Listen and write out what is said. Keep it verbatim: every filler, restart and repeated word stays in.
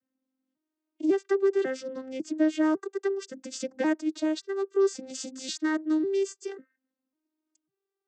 Я с тобой дорожу, но мне тебя жалко, потому что ты всегда отвечаешь на вопросы, не сидишь на одном месте.